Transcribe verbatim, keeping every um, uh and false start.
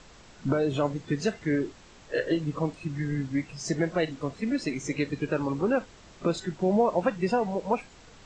Bah, j'ai envie de te dire que elle y contribue, c'est même pas elle y contribue, c'est c'est qu'elle fait totalement le bonheur. Parce que pour moi, en fait, déjà, moi, je